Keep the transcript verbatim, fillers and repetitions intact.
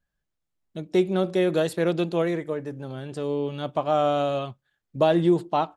Nag-take note kayo guys, pero don't worry, recorded naman. So napaka value pack